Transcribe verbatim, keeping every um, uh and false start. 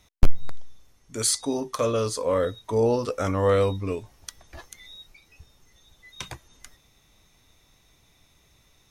The school colors are gold and royal blue.